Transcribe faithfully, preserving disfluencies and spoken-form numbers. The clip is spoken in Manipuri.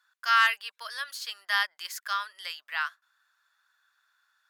ꯀꯥꯔꯒꯤ ꯄꯣꯠꯂꯝꯁꯤꯡꯗ ꯗꯤꯁꯀꯥꯎꯟꯠ ꯂꯩꯕ꯭ꯔꯥ?